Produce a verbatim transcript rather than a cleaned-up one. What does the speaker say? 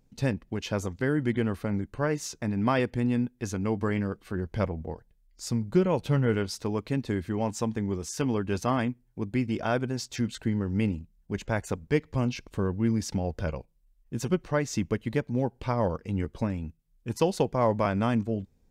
tint, which has a very beginner-friendly price and in my opinion is a no-brainer for your pedal board. Some good alternatives to look into if you want something with a similar design would be the Ibanez Tube Screamer Mini, which packs a big punch for a really small pedal. It's a bit pricey, but you get more power in your playing. It's also powered by a nine volt